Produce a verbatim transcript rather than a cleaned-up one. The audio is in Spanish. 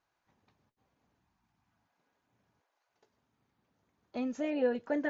En serio, y cuéntame